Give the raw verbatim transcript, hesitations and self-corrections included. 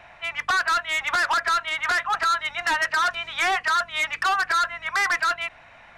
你，你爸找你，你外婆找你，你外公找你，你奶奶找你，你爷爷找你，你哥哥找你，你妹妹找你。